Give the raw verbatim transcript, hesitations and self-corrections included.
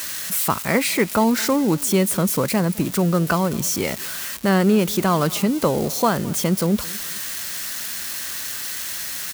反而是高收入阶层所占的比重更高一些。那你也提到了全斗焕前总统